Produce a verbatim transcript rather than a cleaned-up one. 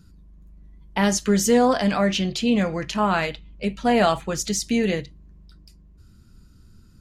As Brazil and Argentina were tied, a playoff was disputed.